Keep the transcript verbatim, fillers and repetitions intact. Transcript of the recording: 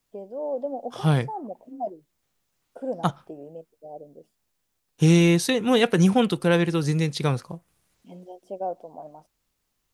けど、でもお客はい。さんもかなり来るなっあ、ていうイメージがあるんです。へえ、それもうやっぱ日本と比べると全然違うんですか？全然違うと思います。